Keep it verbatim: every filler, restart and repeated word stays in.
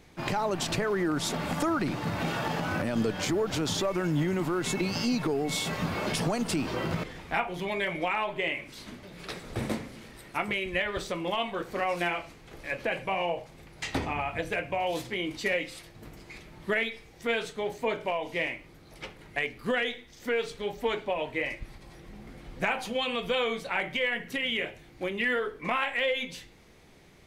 College Terriers thirty and the Georgia Southern University Eagles twenty. That was one of them wild games. I mean, there was some lumber thrown out at that ball uh, as that ball was being chased. Great physical football game. A great physical football game. That's one of those, I guarantee you, when you're my age,